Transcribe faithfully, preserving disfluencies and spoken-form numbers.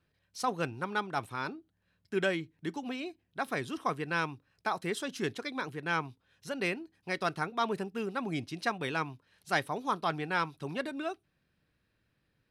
Sau gần năm năm đàm phán, từ đây đế quốc Mỹ đã phải rút khỏi Việt Nam, tạo thế xoay chuyển cho cách mạng Việt Nam, dẫn đến ngày toàn thắng ba mươi tháng tư năm một nghìn chín trăm bảy mươi lăm, giải phóng hoàn toàn miền Nam, thống nhất đất nước.